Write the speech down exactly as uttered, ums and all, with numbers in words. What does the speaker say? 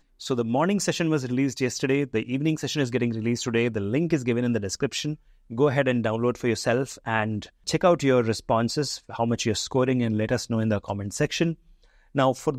So the morning session was released yesterday. The evening session is getting released today. The link is given in the description. Go ahead and download for yourself and check out your responses, how much you're scoring, and let us know in the comment section. Now, for